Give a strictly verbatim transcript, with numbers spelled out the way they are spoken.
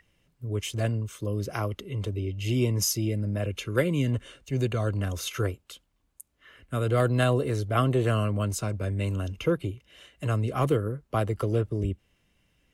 which then flows out into the Aegean Sea and the Mediterranean through the Dardanelles Strait. Now, the Dardanelles is bounded on one side by mainland Turkey, and on the other by the Gallipoli